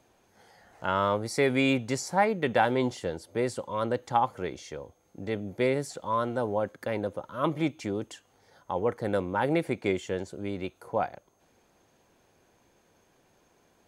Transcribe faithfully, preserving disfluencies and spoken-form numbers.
Uh, we say we decide the dimensions based on the torque ratio, they based on the what kind of amplitude or what kind of magnifications we require.